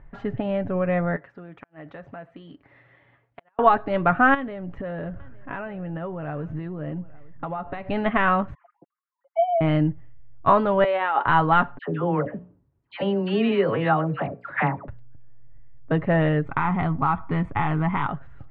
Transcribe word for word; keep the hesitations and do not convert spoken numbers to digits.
wash his hands or whatever because we were trying to adjust my seat. And I walked in behind him to, I don't even know what I was doing. I walked back in the house, and on the way out, I locked the door. And immediately I was like, crap, because I had locked us out of the house.